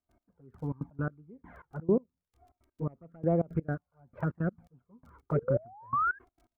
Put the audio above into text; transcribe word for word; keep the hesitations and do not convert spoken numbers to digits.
तो इसको वहाँ पर ला दीजिए और वो वापस आ जाएगा, फिर अच्छा से आप इसको कट कर सकते हैं।